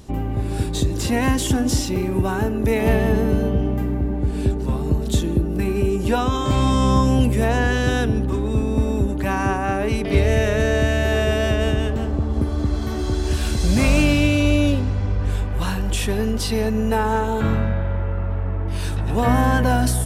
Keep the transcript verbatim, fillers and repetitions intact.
世界瞬息万变，我知你永远不改变，你完全接纳我的